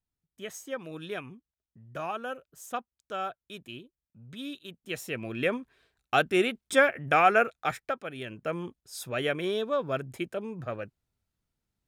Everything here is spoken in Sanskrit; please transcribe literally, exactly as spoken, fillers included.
इत्यस्य मूल्यं डालर् सप्त इति बी इत्यस्य मूल्यम् अतिरिच्य डालर् अष्ट पर्यन्तं स्वयमेव वर्धितं भवति।